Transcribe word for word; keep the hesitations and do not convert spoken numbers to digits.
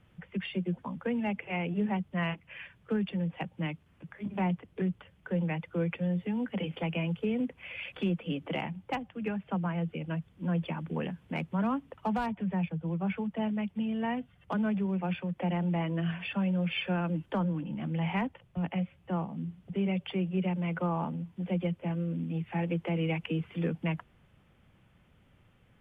szükségük van könyvekre, jöhetnek, kölcsönözhetnek könyvet, öt könyvet kölcsönzünk részlegenként két hétre. Tehát ugye a szabály azért nagy, nagyjából megmaradt. A változás az olvasótermeknél lesz. A nagy olvasóteremben sajnos uh, tanulni nem lehet. Ezt a, az érettségire meg a, az egyetemi felvételire készülőknek